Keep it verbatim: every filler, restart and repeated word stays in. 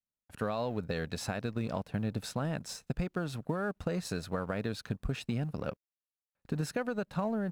After all, with their decidedly alternative slants, the papers were places where writers could push the envelope. To discover the tolerant